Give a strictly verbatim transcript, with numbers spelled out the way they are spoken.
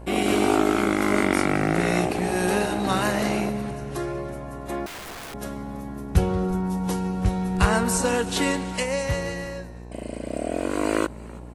I'm searching